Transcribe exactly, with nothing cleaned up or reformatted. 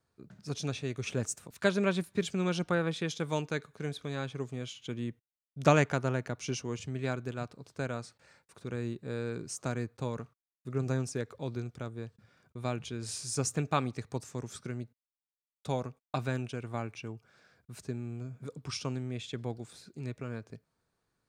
zaczyna się jego śledztwo. W każdym razie w pierwszym numerze pojawia się jeszcze wątek, o którym wspomniałaś również, czyli daleka, daleka przyszłość, miliardy lat od teraz, w której y, stary Thor, wyglądający jak Odyn prawie, walczy z zastępami tych potworów, z którymi Thor, Avenger walczył w tym opuszczonym mieście bogów z innej planety.